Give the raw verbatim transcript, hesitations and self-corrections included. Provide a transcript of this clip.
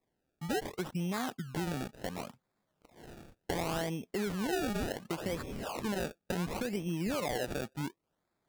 this is not doing it for me. And it was really weird because, you know, I'm sure that you realize that the